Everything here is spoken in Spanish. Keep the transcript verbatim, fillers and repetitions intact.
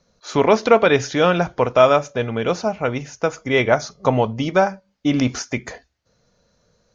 Su rostro apareció en las portadas de numerosas revistas griegas como Diva y Lipstick.